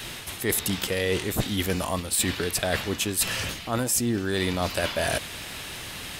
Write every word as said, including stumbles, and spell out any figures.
fifty K, if even, on the super attack, which is honestly really not that bad.